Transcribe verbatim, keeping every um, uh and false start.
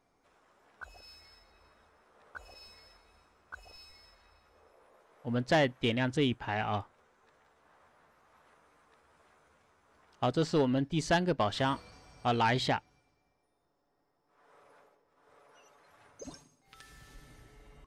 我们再点亮这一排啊。好，这是我们第三个宝箱啊，拿一下。